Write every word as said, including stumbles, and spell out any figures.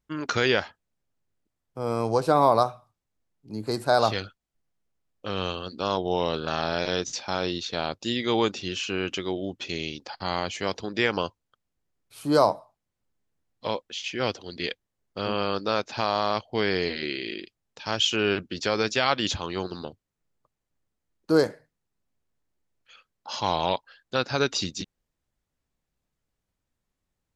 嗯，可以啊。嗯，我想好了，你可以猜了。行。嗯，那我来猜一下。第一个问题是这个物品它需要通电吗？需要。哦，需要通电。嗯，嗯，那它会，它是比较在家里常用的吗？对。好，那它的体积